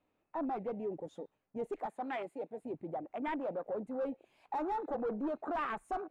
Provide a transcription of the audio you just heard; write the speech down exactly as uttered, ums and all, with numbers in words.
ama adwade nkoso ye sika sama ye se ye pese ye pejam enya de ye be ko nti we enya nkomodie kura asam